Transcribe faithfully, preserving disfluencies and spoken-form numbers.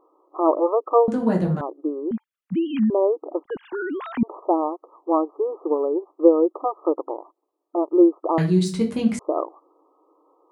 However cold the weather might be, made of fat was usually very comfortable. At least I used to think so.